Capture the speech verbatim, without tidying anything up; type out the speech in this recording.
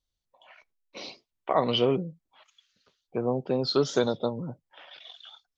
Pá, mas olha, cada um tem a sua cena também.